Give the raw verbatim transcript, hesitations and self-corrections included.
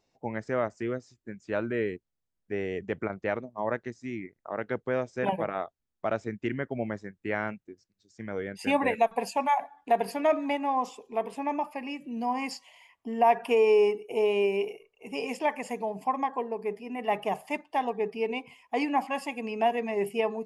con ese vacío existencial de, de, de plantearnos, ahora qué sigue, ahora qué puedo hacer Claro. para, para sentirme como me sentía antes. No sé si me doy a Sí, hombre, entender. la persona, la persona menos, la persona más feliz no es la que eh, es la que se conforma con lo que tiene, la que acepta lo que tiene. Hay una frase que mi madre me decía mucho.